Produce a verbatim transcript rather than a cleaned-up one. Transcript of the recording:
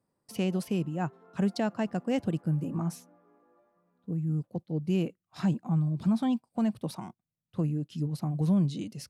制度整備やカルチャー改革へ取り組んでいます。ということで、はい、あのパナソニックコネクトさんという企業さんご存知です